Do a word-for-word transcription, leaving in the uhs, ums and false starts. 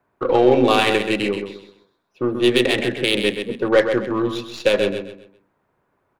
her own line of videos through Vivid Entertainment with director Bruce Seven.